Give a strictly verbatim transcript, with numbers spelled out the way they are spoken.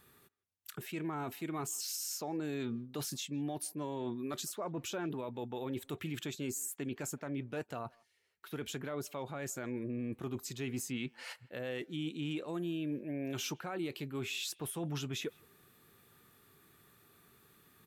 Firma, firma Sony dosyć mocno, znaczy słabo przędła, bo, bo oni wtopili wcześniej z tymi kasetami beta, które przegrały z V H S-em produkcji J V C i, i oni szukali jakiegoś sposobu, żeby się